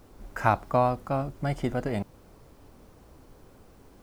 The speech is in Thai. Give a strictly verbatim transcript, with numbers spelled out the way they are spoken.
ครับก็ก็ไม่คิดว่าตัวเอง